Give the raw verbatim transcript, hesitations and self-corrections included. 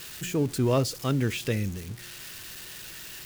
crucial to us understanding